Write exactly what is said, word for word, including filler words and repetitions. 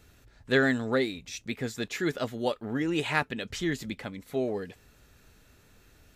They're enraged because the truth of what really happened appears to be coming forward.